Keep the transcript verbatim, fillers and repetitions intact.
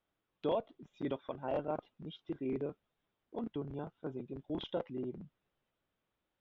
Dort ist jedoch von Heirat nicht die Rede und Dunja versinkt im Großstadtleben.